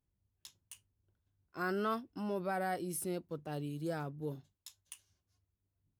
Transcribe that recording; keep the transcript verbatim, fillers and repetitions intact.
anọ mụbara ise pụtara iri abụọ.